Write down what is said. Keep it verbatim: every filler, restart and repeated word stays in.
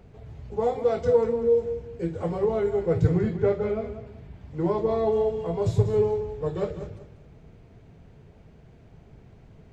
kubanga ate waliwo amalwaliro nga temuli ddagala ne wabaawo amasomero